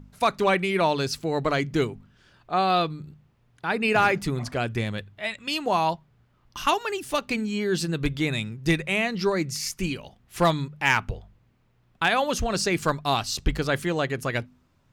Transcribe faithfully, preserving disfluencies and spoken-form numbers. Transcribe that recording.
fuck do I need all this for? But I do. Um, I need iTunes, goddammit. And meanwhile, how many fucking years in the beginning did Android steal from Apple? I almost want to say from us because I feel like it's like a